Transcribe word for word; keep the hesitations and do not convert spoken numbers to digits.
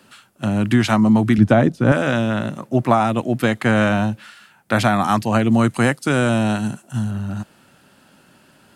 uh, duurzame mobiliteit. Hè, uh, opladen, opwekken. Daar zijn een aantal hele mooie projecten uh,